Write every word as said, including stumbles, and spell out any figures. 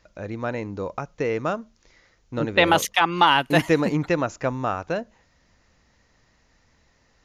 rimanendo a tema, non in è tema vero, scammate. In tema, in tema scammate.